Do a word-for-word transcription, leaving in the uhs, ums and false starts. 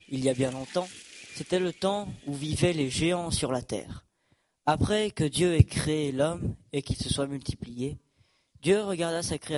Il y a bien longtemps, c'était le temps où vivaient les géants sur la terre. Après que Dieu ait créé l'homme et qu'il se soit multiplié, Dieu regarda sa création